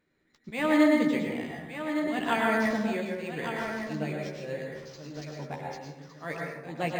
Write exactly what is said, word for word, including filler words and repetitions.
Maryland and Virginia. Maryland, what are some of your favorite like to like to go back to, or like